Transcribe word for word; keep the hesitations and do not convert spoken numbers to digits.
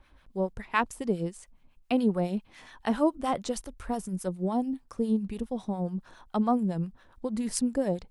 Well, perhaps it is. Anyway, I hope that just the presence of one clean, beautiful home among them will do some good,